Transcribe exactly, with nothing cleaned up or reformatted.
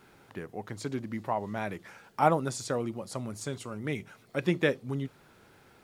or considered to be problematic. I don't necessarily want someone censoring me. I think that when you